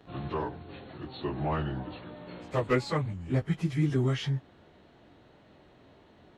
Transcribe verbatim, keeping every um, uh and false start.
It's a mining district. La petite ville de Washington.